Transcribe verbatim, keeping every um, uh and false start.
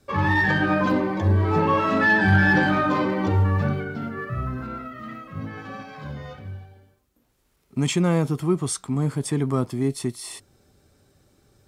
Начиная этот выпуск, мы хотели бы ответить